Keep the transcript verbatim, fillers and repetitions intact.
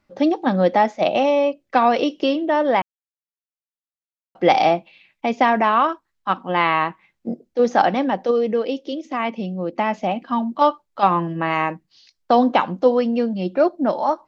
Thứ nhất là người ta sẽ coi ý kiến đó là hợp lệ hay sao đó, hoặc là tôi sợ nếu mà tôi đưa ý kiến sai thì người ta sẽ không có còn mà tôn trọng tôi như ngày trước nữa.